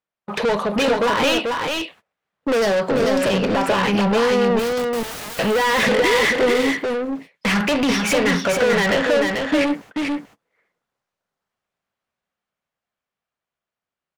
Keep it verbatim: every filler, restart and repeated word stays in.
thuộc học đi học lại lại bây giờ cũng đang phải đọc lại nhà mình cảm ra học tiếp đi xem nào có câu nào nữa không